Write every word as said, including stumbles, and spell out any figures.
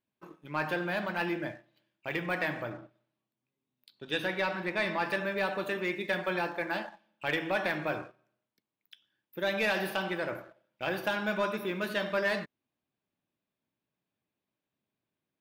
हिमाचल में है, मनाली में हडिम्बा टेम्पल। तो जैसा कि आपने देखा हिमाचल में भी आपको सिर्फ एक ही टेम्पल याद करना है, हडिम्बा टेम्पल। फिर आएंगे राजस्थान की तरफ। राजस्थान में बहुत ही फेमस टेम्पल है